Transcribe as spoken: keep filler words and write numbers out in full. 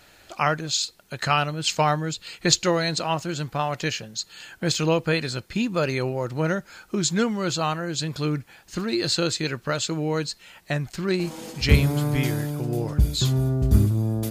artists, economists, farmers, historians, authors, and politicians. Mister Lopate is a Peabody Award winner whose numerous honors include three Associated Press Awards and three James Beard Awards.